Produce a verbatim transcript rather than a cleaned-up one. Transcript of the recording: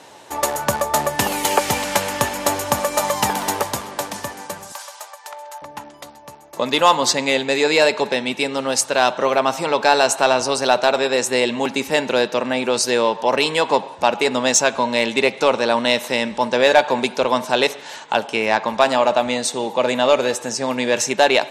Continuamos en el Mediodía de COPE, emitiendo nuestra programación local hasta las dos de la tarde desde el Multicentro de Torneiros de O Porriño, compartiendo mesa con el director de la UNED en Pontevedra, con Víctor González, al que acompaña ahora también su coordinador de extensión universitaria.